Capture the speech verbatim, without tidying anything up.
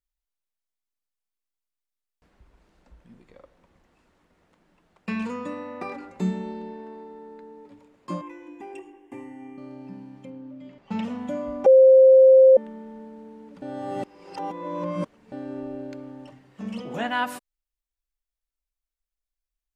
Here we go. When I